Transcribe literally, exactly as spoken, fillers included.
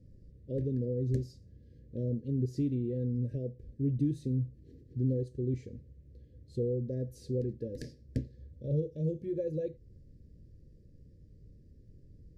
all the noises um, in the city and help reducing the noise pollution. So that's what it does. I, ho I hope you guys like